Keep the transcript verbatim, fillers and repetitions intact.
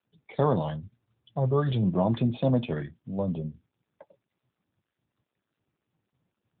Caroline are buried in Brompton Cemetery, London.